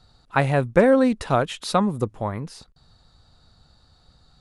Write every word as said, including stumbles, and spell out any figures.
I have barely touched some of the points.